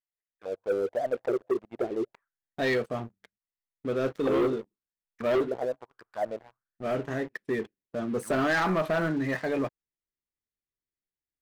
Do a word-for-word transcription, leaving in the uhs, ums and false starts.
تعمل كاركتر جديد عليك. ايوه فاهم. بدات اللي غيرت كل حاجه انت كنت بتعملها. غيرت حاجات كتير فاهم. بس ثانويه عامه فعلا هي حاجه